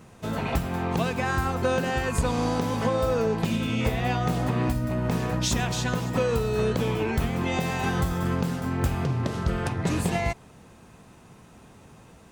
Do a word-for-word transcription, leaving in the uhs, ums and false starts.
Regarde les ombres d'hier, cherche un peu de lumière.